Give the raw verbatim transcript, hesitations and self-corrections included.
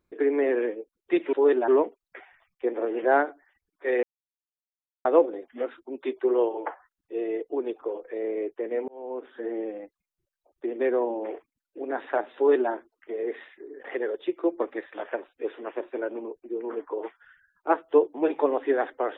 El primer título del libro, que en realidad es eh, doble, no es un título eh, único. Eh, tenemos eh, primero una zarzuela que es género chico, porque es, la, es una zarzuela de un único acto, muy conocida para